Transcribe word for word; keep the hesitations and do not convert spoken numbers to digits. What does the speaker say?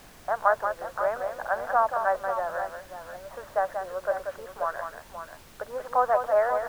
Aunt Martha was as grim and uncompromising as ever. Missus Destiny looked like a chief mourner. But do you suppose I care?